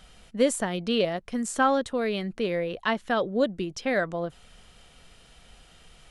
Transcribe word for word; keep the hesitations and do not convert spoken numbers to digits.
This idea, consolatory in theory, I felt would be terrible if